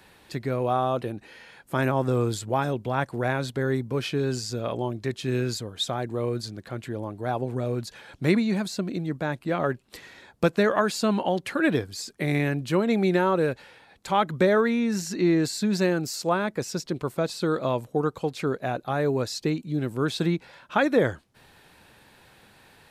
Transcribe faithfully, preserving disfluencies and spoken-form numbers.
to go out and find all those wild black raspberry bushes uh, along ditches or side roads in the country along gravel roads. Maybe you have some in your backyard, but there are some alternatives. And joining me now to talk berries is Suzanne Slack, Assistant Professor of Horticulture at Iowa State University. Hi there.